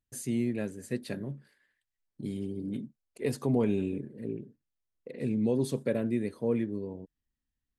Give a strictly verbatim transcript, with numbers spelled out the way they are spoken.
sí las desecha, ¿no? Y es como el, el, el modus operandi de Hollywood